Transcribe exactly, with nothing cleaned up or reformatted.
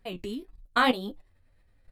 आणि